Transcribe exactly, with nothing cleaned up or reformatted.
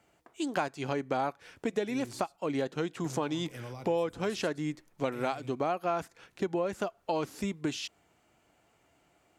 این قطعی‌های برق به دلیل فعالیت‌های طوفانی، بادهای شدید و رعد و برق است که باعث آسیب به